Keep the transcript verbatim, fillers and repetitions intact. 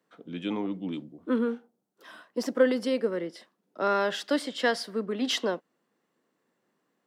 ледяную глыбу. Угу. Если про людей говорить, а что сейчас вы бы лично